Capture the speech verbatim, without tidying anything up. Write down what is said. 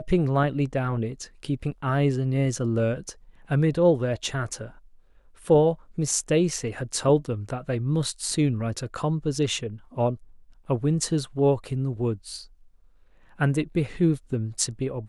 stepping lightly down it, keeping eyes and ears alert amid all their chatter. For Miss Stacy had told them that they must soon write a composition on A Winter's Walk in the Woods, and it behooved them to be